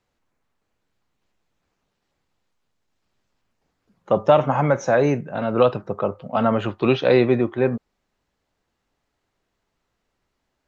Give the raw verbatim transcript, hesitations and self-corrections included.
طب تعرف محمد سعيد؟ انا دلوقتي افتكرته، انا ما شفتلوش اي فيديو كليب.